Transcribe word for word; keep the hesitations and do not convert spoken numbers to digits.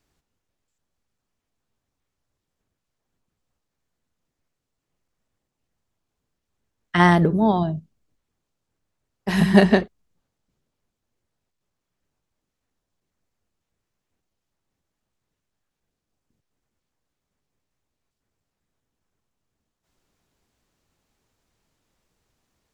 À đúng rồi.